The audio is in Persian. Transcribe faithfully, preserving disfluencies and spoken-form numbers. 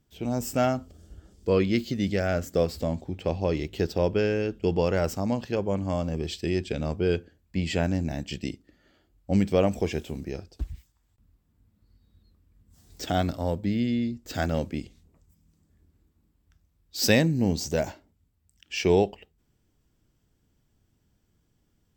تون هستم با یکی دیگه از داستان کوتاهای کتاب دوباره از همان خیابان‌ها نوشته جناب بیژن نجدی. امیدوارم خوشتون بیاد. تنابی تنابی. سن نوزده. شغل